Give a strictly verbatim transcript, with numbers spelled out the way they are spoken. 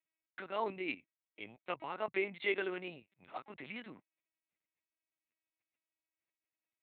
చక్కగా ఉంది. ఎంత బాగా పెయింట్ చేయగలవని నాకు తెలియదు.